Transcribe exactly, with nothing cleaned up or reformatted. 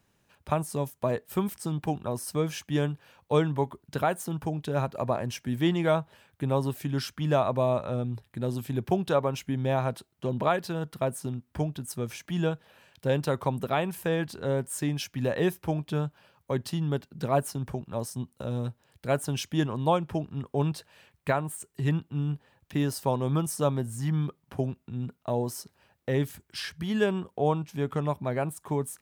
Pansdorf bei fünfzehn Punkten aus zwölf Spielen, Oldenburg dreizehn Punkte, hat aber ein Spiel weniger, genauso viele Spieler, aber ähm, genauso viele Punkte, aber ein Spiel mehr hat Dornbreite, dreizehn Punkte, zwölf Spiele. Dahinter kommt Rheinfeld, äh, zehn Spiele, elf Punkte, Eutin mit dreizehn Punkten aus äh, dreizehn Spielen und neun Punkten und ganz hinten P S V Neumünster mit sieben Punkten aus elf Spielen. Und wir können noch mal ganz kurz